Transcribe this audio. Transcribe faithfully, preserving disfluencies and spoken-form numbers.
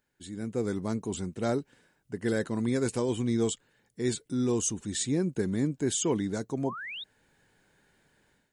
Presidenta del Banco Central, de que la economía de Estados Unidos es lo suficientemente sólida como